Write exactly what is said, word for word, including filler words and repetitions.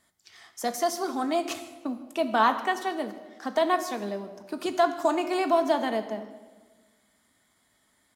Successful होने के, के बाद का स्ट्रगल खतरनाक स्ट्रगल है वो तो, क्योंकि तब खोने के लिए बहुत ज्यादा रहता है।